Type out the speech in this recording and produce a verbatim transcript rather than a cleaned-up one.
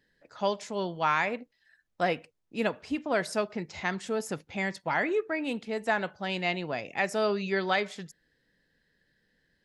cultural wide, like, you know, people are so contemptuous of parents. Why are you bringing kids on a plane anyway? As though your life should